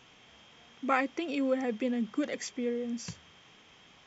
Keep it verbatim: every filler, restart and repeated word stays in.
but I think IT would have been A good experience